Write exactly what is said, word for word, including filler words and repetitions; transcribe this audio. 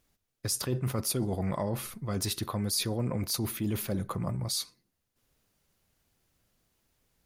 Es treten Verzögerungen auf, weil sich die Kommission um zu viele Fälle kümmern muss.